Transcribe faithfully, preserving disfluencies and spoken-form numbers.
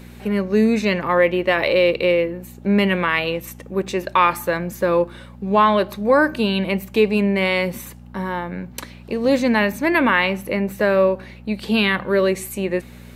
an illusion already that it is minimized, which is awesome. So while it's working, it's giving this um, illusion that it's minimized, and so you can't really see this.